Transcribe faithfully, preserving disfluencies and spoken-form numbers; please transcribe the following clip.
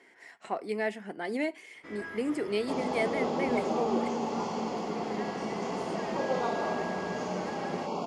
好，应该是很难，因为你零九年、一零年那那个时候我